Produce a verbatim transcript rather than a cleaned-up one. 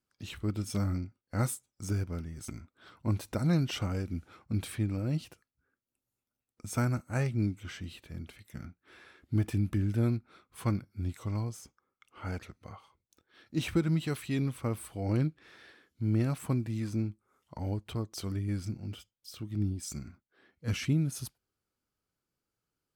Ich würde sagen, erst selber lesen und dann entscheiden und vielleicht seine eigene Geschichte entwickeln mit den Bildern von Nikolaus Heidelbach. Ich würde mich auf jeden Fall freuen, mehr von diesem Autor zu lesen und zu genießen. Erschienen ist das